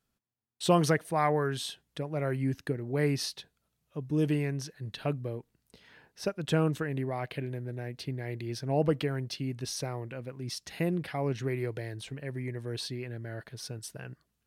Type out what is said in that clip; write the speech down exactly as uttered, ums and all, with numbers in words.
Songs like Flowers, Don't Let Our Youth Go to Waste, Oblivions, and Tugboat set the tone for indie rock headed in the nineteen nineties and all but guaranteed the sound of at least ten college radio bands from every university in America since then.